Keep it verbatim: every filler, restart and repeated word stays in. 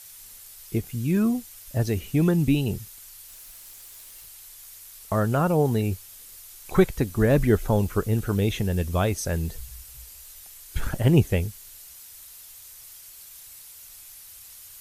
If you, as a human being, are not only quick to grab your phone for information and advice and anything,